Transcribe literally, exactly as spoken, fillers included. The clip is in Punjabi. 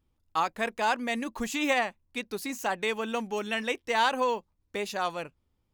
ਆਖ਼ਰਕਾਰ, ਮੈਨੂੰ ਖੁਸ਼ੀ ਹੈ ਕਿ ਤੁਸੀਂ ਸਾਡੇ ਵੱਲੋਂ ਬੋਲਣ ਲਈ ਤਿਆਰ ਹੋ ਪੇਸ਼ਾਵਰ